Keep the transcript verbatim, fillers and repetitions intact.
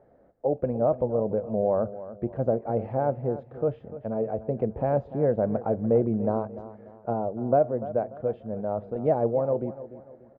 opening up a little bit more because I, I have his cushion. And I, I think in past years I'm, I've maybe not uh, leveraged that cushion enough. So yeah, I want to be